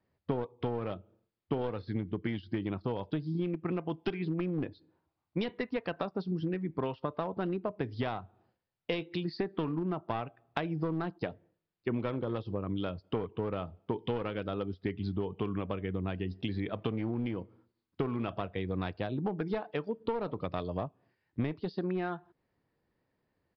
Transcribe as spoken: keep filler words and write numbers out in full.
τώρα, τώρα συνειδητοποιήσεις ότι έγινε αυτό. Αυτό έχει γίνει πριν από τρεις μήνες. Μια τέτοια κατάσταση μου συνέβη πρόσφατα όταν είπα, παιδιά, έκλεισε το Λούνα Πάρκ αηδονάκια. Και μου κάνουν καλά σοβαρά, μιλάς. Τώρα, τώρα κατάλαβες ότι έκλεισε το, το Λούνα Πάρκ αηδονάκια. Έχει κλείσει από τον Ιούνιο το Λούνα Πάρκ αηδονάκια. Λοιπόν, παιδιά, εγώ τώρα το κατάλαβα. Με έπιασε μια